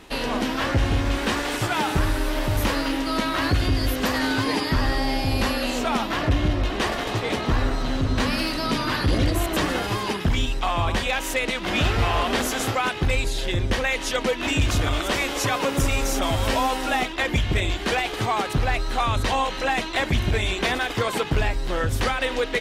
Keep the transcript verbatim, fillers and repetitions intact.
Said it we are, this is Rock Nation, pledge your allegiance, get your boutiques on, all black everything, black cards, black cars, all black everything, and our girls are blackbirds, riding with the